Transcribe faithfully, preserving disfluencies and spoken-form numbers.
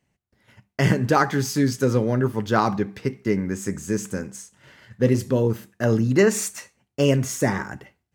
And Doctor Seuss does a wonderful job depicting this existence that is both elitist and sad.